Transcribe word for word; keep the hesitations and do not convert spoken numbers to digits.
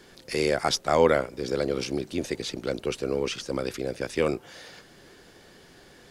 Eh, hasta ahora, desde el año dos mil quince, que se implantó este nuevo sistema de financiación,